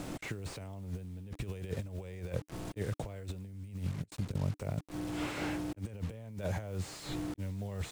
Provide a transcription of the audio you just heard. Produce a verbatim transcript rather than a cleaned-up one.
hear a sound and then manipulate it in a way that it acquires a new meaning or something like that. And then a band that has, you know, more